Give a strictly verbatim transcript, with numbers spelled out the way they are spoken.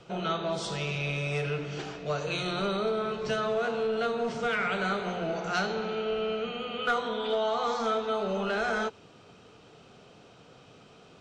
بصير وإن تولوا فاعلموا أن الله مولاكم